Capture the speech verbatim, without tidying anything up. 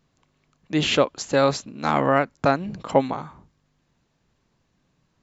this shop sells Navratan Korma